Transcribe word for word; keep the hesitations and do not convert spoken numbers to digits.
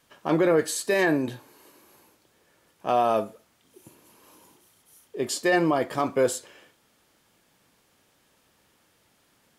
I'm going to extend uh, extend my compass